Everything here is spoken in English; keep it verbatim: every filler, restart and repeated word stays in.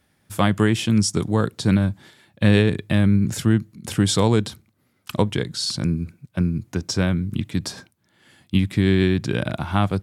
vibrations that worked in a uh, um, through through solid objects, and and that um, you could you could uh, have a